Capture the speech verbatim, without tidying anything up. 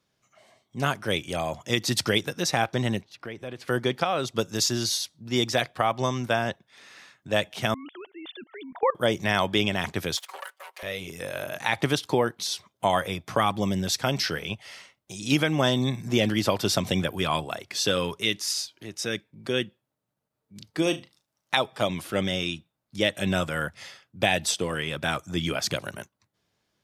Not great, y'all. It's it's great that this happened, and it's great that it's for a good cause, but this is the exact problem that that counts the Supreme Court right now being an activist court. Okay, uh, activist courts are a problem in this country, even when the end result is something that we all like. So it's it's a good good outcome from a yet another bad story about the U S government.